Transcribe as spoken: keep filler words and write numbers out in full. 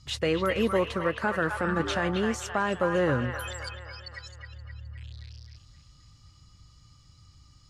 they were able to recover from the Chinese spy balloon.